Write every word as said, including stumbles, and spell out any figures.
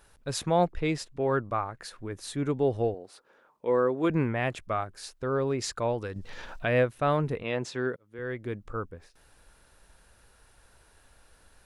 A small pasteboard box with suitable holes, or a wooden matchbox thoroughly scalded, I have found to answer a very good purpose.